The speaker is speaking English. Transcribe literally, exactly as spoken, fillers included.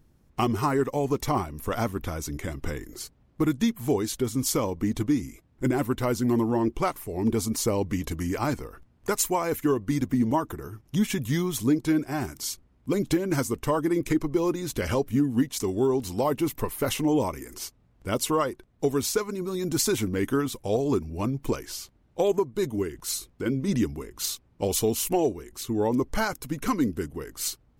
I'm hired all the time for advertising campaigns, but a deep voice doesn't sell B two B, and advertising on the wrong platform doesn't sell B two B either. That's why if you're a B two B marketer, you should use LinkedIn Ads. LinkedIn has the targeting capabilities to help you reach the world's largest professional audience. That's right, over seventy million decision makers all in one place. All the big wigs, then medium wigs, also small wigs who are on the path to becoming big wigs.